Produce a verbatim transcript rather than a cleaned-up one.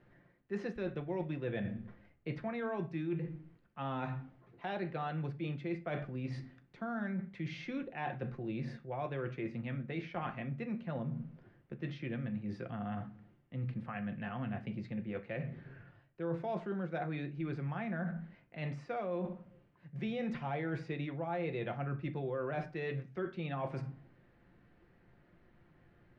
This is the, the world we live in. A twenty-year-old dude uh, had a gun, was being chased by police, turned to shoot at the police while they were chasing him. They shot him, didn't kill him, but did shoot him, and he's uh, in confinement now, and I think he's going to be okay. There were false rumors that he, he was a minor, and so the entire city rioted. one hundred people were arrested, thirteen officers...